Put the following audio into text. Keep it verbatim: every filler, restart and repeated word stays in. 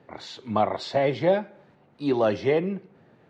marceja i la gent